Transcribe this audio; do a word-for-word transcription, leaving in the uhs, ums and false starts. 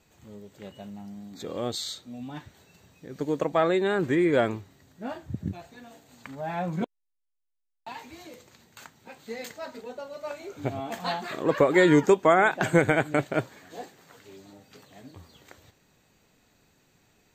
Kegiatan nang jos ngomah. Ya tuku terpalinya ndi, Kang? Nah, wah, bro. Iki adek kok dipoto-foto iki. Lebokke YouTube, Pak.